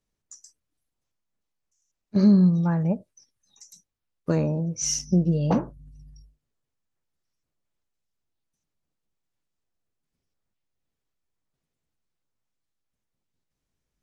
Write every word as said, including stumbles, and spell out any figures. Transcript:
Mm, vale, pues bien.